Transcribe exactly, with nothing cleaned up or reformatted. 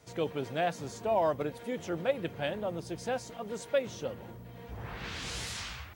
Scope is NASA's star, but its future may depend on the success of the space shuttle.